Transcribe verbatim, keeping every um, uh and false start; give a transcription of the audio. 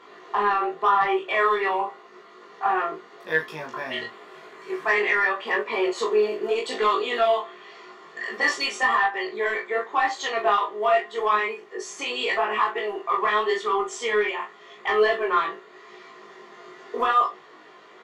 um, by aerial um, air campaign. By an aerial campaign. So we need to go, you know, this needs to happen. Your your question about what do I see about happening around Israel and Syria and Lebanon. Well,